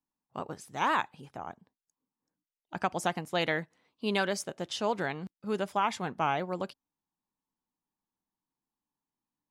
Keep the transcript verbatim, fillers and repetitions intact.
What was that? He thought. A couple seconds later, he noticed that the children who the flash went by were looking